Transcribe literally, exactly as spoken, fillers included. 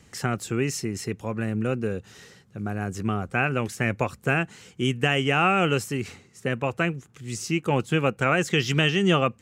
accentuer ces, ces problèmes-là de, de maladie mentale. Donc, c'est important. Et d'ailleurs, là, c'est, c'est important que vous puissiez continuer votre travail. Est-ce que j'imagine qu'il y aura